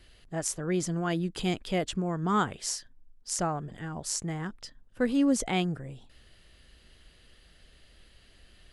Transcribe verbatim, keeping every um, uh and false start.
"That's the reason why you can't catch more mice," Solomon Owl snapped, for he was angry.